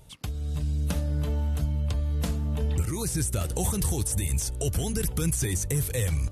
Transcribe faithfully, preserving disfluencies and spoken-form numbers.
Roosterstad Oggendgodsdiens op honderd punt ses F M.